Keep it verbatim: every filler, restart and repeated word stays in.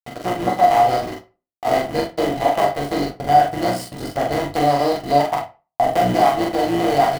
تطبق على على النت ومواقع التواصل الاجتماعي. في ناس بتستخدمها بطريقة غلط، لا تمنع دي دليل يعني